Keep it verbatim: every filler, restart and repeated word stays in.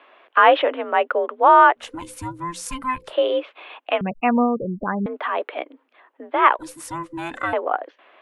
I showed him my gold watch, my silver cigarette case, and my emerald and diamond tie pin. That was the sort of man I was.